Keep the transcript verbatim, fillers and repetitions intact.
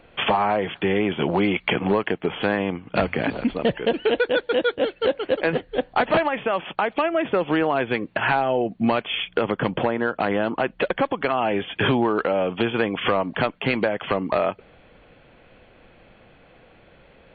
five days a week and look at the same. Okay, that's not good. And I find myself, I find myself realizing how much of a complainer I am. I, a couple guys who were uh, visiting from, came back from. Uh,